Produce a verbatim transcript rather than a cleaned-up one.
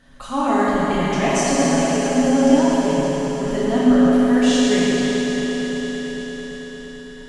Card had been addressed to the lady from Philadelphia with the number of her street.